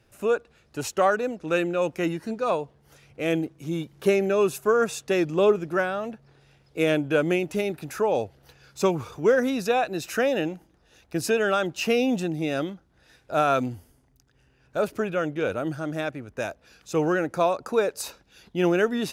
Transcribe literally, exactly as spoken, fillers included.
Foot to start him, to let him know, okay, you can go. And he came nose first, stayed low to the ground, and uh, maintained control. So where he's at in his training, considering I'm changing him, um, that was pretty darn good. I'm, I'm happy with that. So we're gonna call it quits. You know, whenever you,